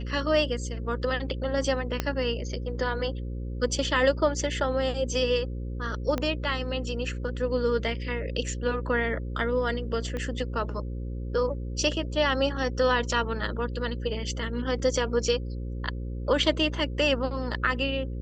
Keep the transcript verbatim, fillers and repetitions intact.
দেখা হয়ে গেছে, বর্তমান টেকনোলজি আমার দেখা হয়ে গেছে, কিন্তু আমি হচ্ছে শার্লক হোমসের সময়ে যে আহ, ওদের টাইমের জিনিসপত্রগুলো দেখার, এক্সপ্লোর করার আরো অনেক বছর সুযোগ পাবো। তো সেক্ষেত্রে আমি হয়তো আর যাব না বর্তমানে ফিরে আসতে, আমি হয়তো যাব যে আহ, ওর সাথেই থাকতে এবং আগের